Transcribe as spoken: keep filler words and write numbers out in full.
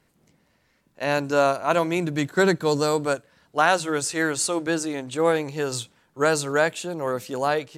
And uh, I don't mean to be critical, though, but Lazarus here is so busy enjoying his resurrection, or if you like,